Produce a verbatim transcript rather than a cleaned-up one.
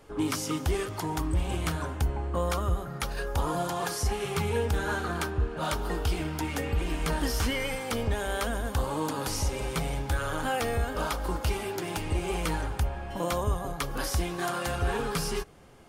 nisije kumia. Oh, oh, sina pa kukimbilia. Sina, oh, sina pa kukimbilia. Oh, basi na wewe usi